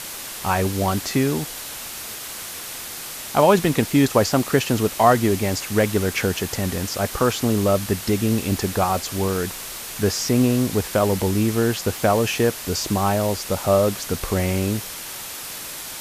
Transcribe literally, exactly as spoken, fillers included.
I want to. I've always been confused why some Christians would argue against regular church attendance. I personally love the digging into God's Word, the singing with fellow believers, the fellowship, the smiles, the hugs, the praying.